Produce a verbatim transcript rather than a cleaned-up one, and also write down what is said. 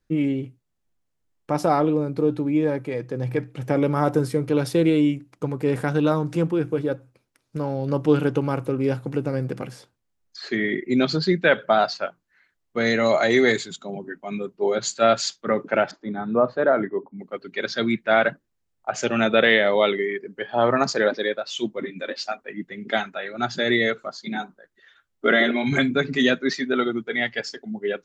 y pasa algo dentro de tu vida que tenés que prestarle más atención que la serie y como que dejas de lado un tiempo y después ya no, no puedes retomar, te olvidas completamente, parece. Sí, y no sé si te pasa, pero hay veces como que cuando tú estás procrastinando hacer algo, como que tú quieres evitar hacer una tarea o algo y te empiezas a ver una serie, la serie está súper interesante y te encanta, y una serie fascinante, pero en el momento en que ya tú hiciste lo que tú tenías que hacer, como que ya tú